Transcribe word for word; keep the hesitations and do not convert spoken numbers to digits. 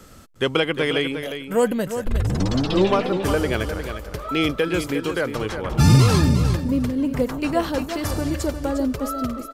దెబ్బలు ఎక్కడ తగిలాయి? రోడ్డు మీద. నువ్వు మాత్రం పిల్లల్ని కనుక నీ ఇంటెలిజెన్స్ నీతోటి అర్థమైపోవాలి. మిమ్మల్ని గట్టిగా హగ్ చేసుకొని చెప్పాలనిపిస్తుంది.